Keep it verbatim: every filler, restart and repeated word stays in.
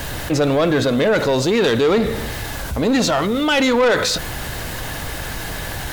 and wonders and miracles either, do we? I mean, these are mighty works.